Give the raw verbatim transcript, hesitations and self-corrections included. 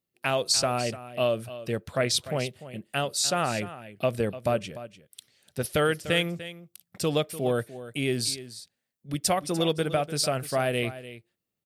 outside of their price point and outside of their budget. The third thing to look for is, we talked a little bit about this on Friday,